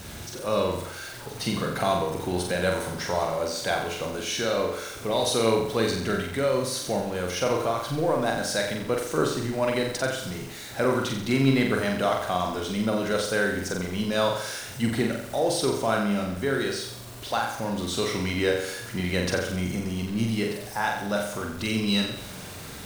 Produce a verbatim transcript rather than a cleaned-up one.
of Tinker and Combo, the coolest band ever from Toronto, as established on this show, but also plays in Dirty Ghosts, formerly of Shuttlecocks. More on that in a second, but first, if you want to get in touch with me, head over to damien abraham dot com. There's an email address there. You can send me an email. You can also find me on various platforms of social media. If you need to get in touch with me in the immediate at Left for Damien.